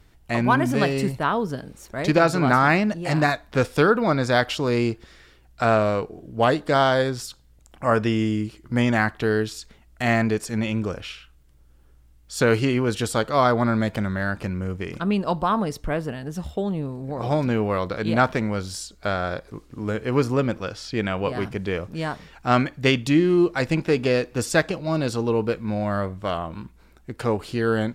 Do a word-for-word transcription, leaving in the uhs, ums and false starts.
And one is in like two thousands, right? two thousand nine. Yeah. And that the third one is actually uh, white guys are the main actors, and it's in English. So he was just like, oh, I want to make an American movie. I mean, Obama is president. It's a whole new world. A whole new world. Yeah. Nothing was, uh, li- it was limitless, you know, what yeah. we could do. Yeah. Um, they do, I think they get, the second one is a little bit more of um, a coherent